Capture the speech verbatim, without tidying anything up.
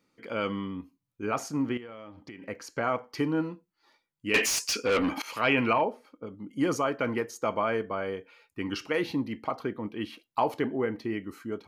ähm, lassen wir den Expertinnen jetzt ähm, freien Lauf. Ähm, ihr seid dann jetzt dabei bei den Gesprächen, die Patrick und ich auf dem O M T geführt